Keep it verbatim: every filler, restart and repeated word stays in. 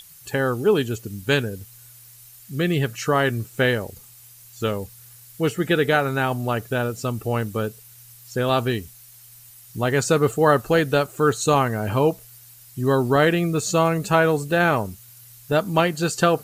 Terra really just invented, many have tried and failed. So, wish we could have gotten an album like that at some point, but c'est la vie. Like I said before I played that first song, I hope you are writing the song titles down. That might just help